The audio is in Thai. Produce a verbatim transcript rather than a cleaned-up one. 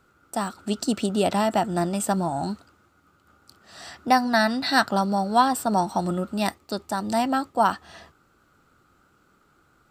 จากวิกิพีเดียได้แบบนั้นในสมองดังนั้นหากเรามองว่าสมองของมนุษย์เนี่ยจดจำได้มากกว่า